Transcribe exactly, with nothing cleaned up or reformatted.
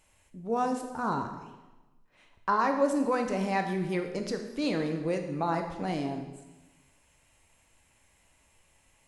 Was I? I wasn't going to have you here interfering with my plans.